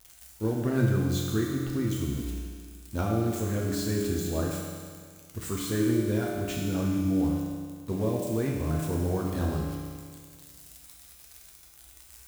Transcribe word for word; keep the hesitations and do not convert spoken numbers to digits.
Earl Brandhill was greatly pleased with me, not only for having saved his life, but for saving that which he valued more, the wealth laid by for Lord Ellen.